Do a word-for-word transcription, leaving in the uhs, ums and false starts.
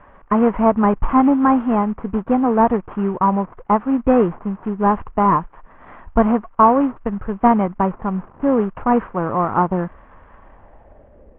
I have had my pen in my hand to begin a letter to you almost every day since you left Bath, but have always been prevented by some silly trifler or other.